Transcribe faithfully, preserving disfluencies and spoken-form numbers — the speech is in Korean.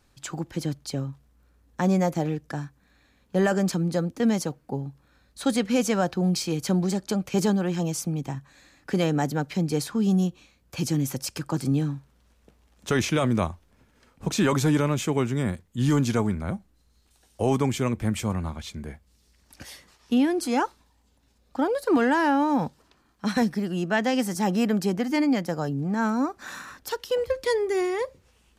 조급해졌죠. 아니나 다를까 연락은 점점 뜸해졌고 소집 해제와 동시에 전 무작정 대전으로 향했습니다. 그녀의 마지막 편지의 소인이 대전에서 찍혔거든요. 저기 실례합니다. 혹시 여기서 일하는 쇼걸 중에 이은지라고 있나요? 어우동 씨랑 뱀쇼 하는 아가씨인데. 이은지요? 그런 여자 몰라요. 아, 그리고 이 바닥에서 자기 이름 제대로 되는 여자가 있나? 찾기 힘들 텐데.